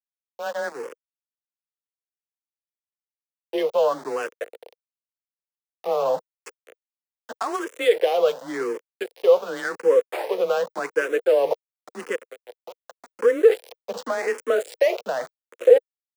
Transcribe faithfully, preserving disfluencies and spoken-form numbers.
You on the left. Oh. I want to see a guy like you just show up in the airport with a knife like that and they tell him, you can't bring this. It's my, it's my steak knife.